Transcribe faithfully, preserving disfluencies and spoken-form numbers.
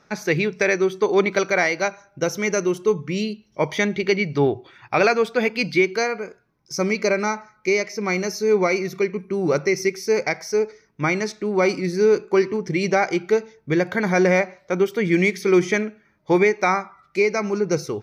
सही उत्तर है दोस्तों ओ निकल कर आएगा दसवें दा दोस्तों बी ऑप्शन, ठीक है जी दो। अगला दोस्तों है कि जेकर समीकरण के x minus Y is equal to to ਅਤੇ six x minus two Y is equal to three का एक विलक्षण हल है तो दोस्तों यूनिक सोल्यूशन होवे तां के दा मुल दसो।